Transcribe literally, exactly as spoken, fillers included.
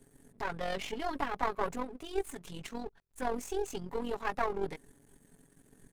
党的十六大报告中第一次提出走新型工业化道路的